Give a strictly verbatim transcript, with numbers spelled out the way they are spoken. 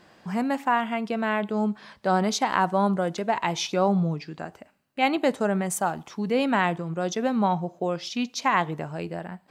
مهم فرهنگ مردم دانش عوام راجع به اشیا و موجوداته. یعنی به طور مثال توده مردم راجع به ماه و خورشید چه عقیده هایی دارن؟